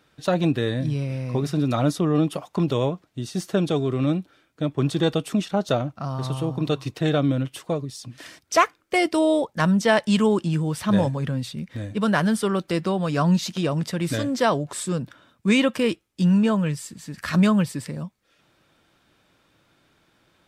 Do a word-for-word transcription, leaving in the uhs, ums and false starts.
짝인데 예. 거기서 이제 나는 솔로는 조금 더 이 시스템적으로는 그냥 본질에 더 충실하자. 아. 그래서 조금 더 디테일한 면을 추구하고 있습니다. 짝 때도 남자 일 호, 이 호, 삼 호 네. 뭐 이런 식. 네. 이번 나는 솔로 때도 뭐 영식이, 영철이, 네. 순자, 옥순. 왜 이렇게 익명을 쓰, 가명을 쓰세요?